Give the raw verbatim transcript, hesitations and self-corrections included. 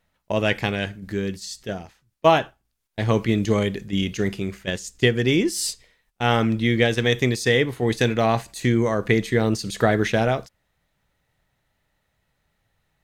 all that kind of good stuff. But I hope you enjoyed the drinking festivities. Um, do you guys have anything to say before we send it off to our Patreon subscriber shoutouts?